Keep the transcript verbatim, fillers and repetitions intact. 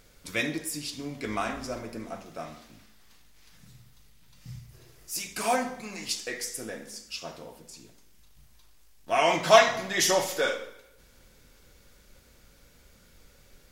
und wendet sich nun gemeinsam mit dem Adjutanten. »Sie konnten nicht, Exzellenz«, schreit der Offizier. »Warum konnten die Schufte?«